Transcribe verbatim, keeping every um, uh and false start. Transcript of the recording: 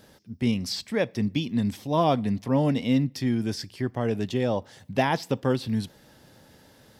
being stripped and beaten and flogged and thrown into the secure part of the jail, that's the person who's